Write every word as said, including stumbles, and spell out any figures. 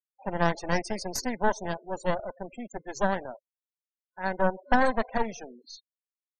in the nineteen eighties, and Steve Wozniak was a, a computer designer. And on five occasions,